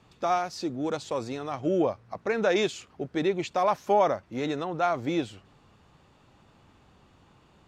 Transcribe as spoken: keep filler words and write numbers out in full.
está segura sozinha na rua. Aprenda isso. O perigo está lá fora e ele não dá aviso.